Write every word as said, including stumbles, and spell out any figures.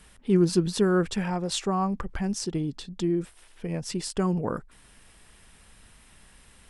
He was observed to have a strong propensity to do fancy stonework.